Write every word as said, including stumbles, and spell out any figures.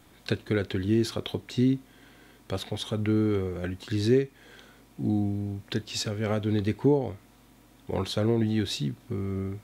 Peut-être que l'atelier sera trop petit, parce qu'on sera deux à l'utiliser, ou peut-être qu'il servira à donner des cours. Bon, le salon, lui aussi, peut,